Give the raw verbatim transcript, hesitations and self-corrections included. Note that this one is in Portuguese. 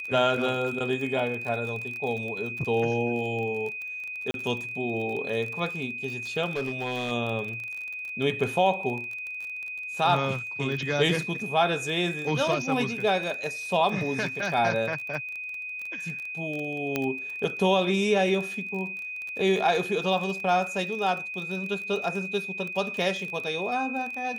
Da, da, da Lady Gaga, cara, não tem como. Eu tô. Eu tô, tipo. É, como é que, que a gente chama? Numa. Num hiperfoco? Sabe? Ah, com Lady Gaga. Eu escuto várias vezes. Ou não só é com Lady música? Gaga, é só a música, cara. Tipo. Eu tô ali, aí eu fico. Eu, eu, eu tô lavando os pratos, aí do nada. Tipo, às vezes, eu tô, às vezes eu tô escutando podcast enquanto aí eu. Ah,